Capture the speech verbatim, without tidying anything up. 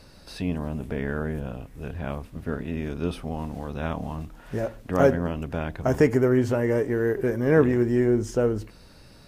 seen around the Bay Area that have very either this one or that one. Yeah, driving I, around the back of. I them. think the reason I got your an interview with you is I was